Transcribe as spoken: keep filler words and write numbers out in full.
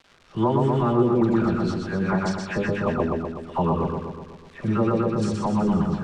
Long following times, the next check of follow.